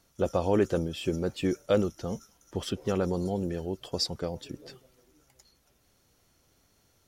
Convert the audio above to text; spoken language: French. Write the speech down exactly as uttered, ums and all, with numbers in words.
La parole est à Monsieur Mathieu Hanotin, pour soutenir l'amendement numéro trois cent quarante-huit.